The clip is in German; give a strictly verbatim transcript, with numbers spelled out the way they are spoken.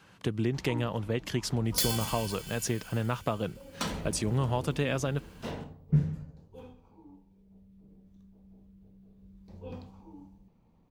Blindgänger und Weltkriegsmunition nach Hause, erzählt eine Nachbarin. Als Junge hortete er seine